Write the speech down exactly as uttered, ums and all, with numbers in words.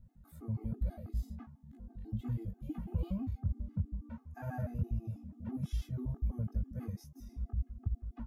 from you guys. Enjoy your evening. I wish you all the best.